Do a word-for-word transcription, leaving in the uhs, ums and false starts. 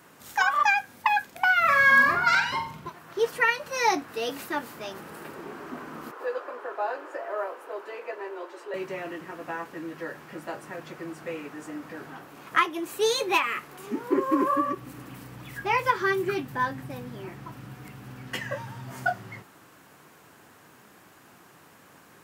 He's trying to dig something. They're looking for bugs, or else they'll dig and then they'll just lay down and have a bath in the dirt, because that's how chickens bathe, is in dirt. I can see that. There's a hundred bugs in here.